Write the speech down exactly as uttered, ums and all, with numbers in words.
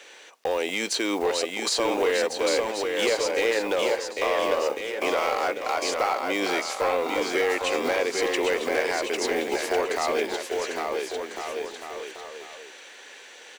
on YouTube or on YouTube somewhere, but somewhere, yes and no. Yes and uh, no. You know, I, I, I stopped music from a very traumatic situation that happened to me before college. Before college.